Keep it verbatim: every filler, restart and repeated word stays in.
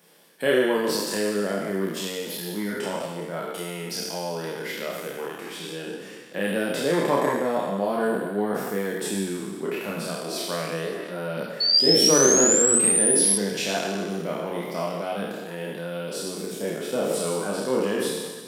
Hey everyone, this is Taylor. I'm here with James, and we are talking about games and all the other stuff that we're interested in. And uh, today we're talking about Modern Warfare two, which comes out this Friday. Uh, James started playing the early campaign, so we're going to chat a little bit about what he thought about it and uh, some of his favorite stuff. So how's it going, James?